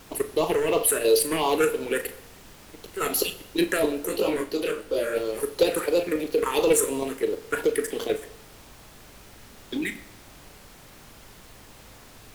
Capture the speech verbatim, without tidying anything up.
في الظهر ورا اسمها عضله الملاكم، بتطلع بصحة انت من كتر ما بتضرب هوكات وحاجات من دي بتبقى عضله صغننه كده تحت الكتف الخلفي.